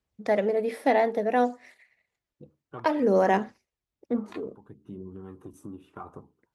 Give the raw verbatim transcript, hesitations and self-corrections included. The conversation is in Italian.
Un termine differente però Mh, vabbè. allora, Cambia un mh-mh. pochettino ovviamente il significato.